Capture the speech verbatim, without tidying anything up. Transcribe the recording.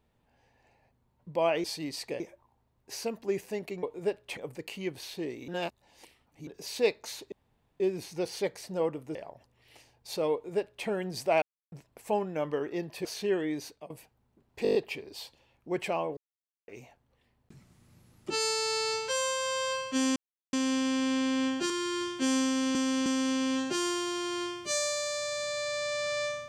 by C scale, simply thinking that of the key of C. Now, six is the sixth note of the scale. So that turns that phone number into a series of pitches, which I'll play.